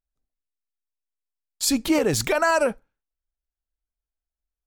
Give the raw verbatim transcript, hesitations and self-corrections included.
Si quieres ganar,